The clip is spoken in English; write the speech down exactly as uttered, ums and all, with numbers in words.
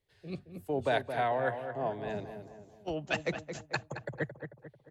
Fullback power. Oh man. Fullback power.